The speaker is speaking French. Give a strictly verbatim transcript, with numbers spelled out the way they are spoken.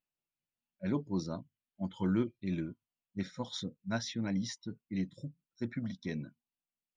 Elle opposa, entre le et le, les forces nationalistes et les troupes républicaines.